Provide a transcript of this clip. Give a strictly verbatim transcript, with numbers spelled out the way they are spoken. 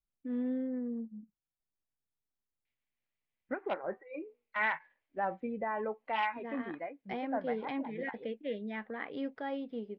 Ừm, rất là nổi tiếng. À, là Vida Loca hay cái Dạ, gì đấy, những cái em tên bài thì hát em lạ thấy như là vậy. cái thể nhạc loại u ca thì